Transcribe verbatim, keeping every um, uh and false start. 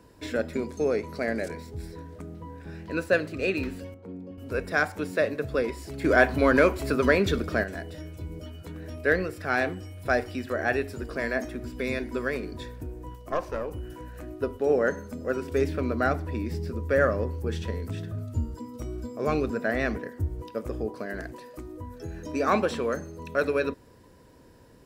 to employ clarinetists. In the seventeen eighties, the task was set into place to add more notes to the range of the clarinet. During this time, five keys were added to the clarinet to expand the range. Also, the bore, or the space from the mouthpiece to the barrel, was changed, along with the diameter of the whole clarinet. The embouchure, or the way the